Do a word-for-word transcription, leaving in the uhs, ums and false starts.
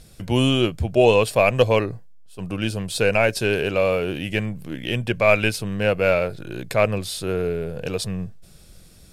bud på bordet også fra andre hold, som du ligesom sagde nej til, eller igen endte det bare lidt som med at være Cardinals, øh, eller sådan